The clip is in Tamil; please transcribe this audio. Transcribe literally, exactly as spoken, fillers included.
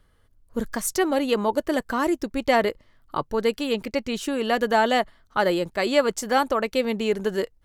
ஒரு கஸ்டமர் என் முகத்துல காறி துப்பிட்டாரு, அப்போதைக்கு என்கிட்ட டிஷ்யூ இல்லாததால அத என் கைய வச்சு தான் தொடைக்க வேண்டியிருந்தது.